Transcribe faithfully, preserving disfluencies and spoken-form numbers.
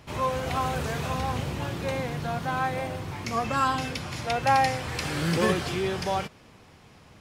Nó đây, nó đây, buổi chiều bọn